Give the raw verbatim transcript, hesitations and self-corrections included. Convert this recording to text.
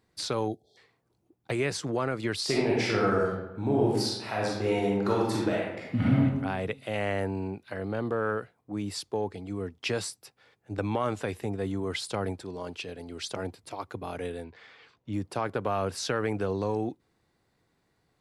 So I guess one of your signature moves has been go to bank, mm-hmm. right? And I remember we spoke and you were just in the month, I think, that you were starting to launch it and you were starting to talk about it. And you talked about serving the low